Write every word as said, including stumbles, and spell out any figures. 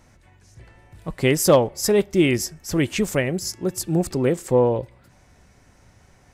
Okay, so select these three keyframes. Let's move to left for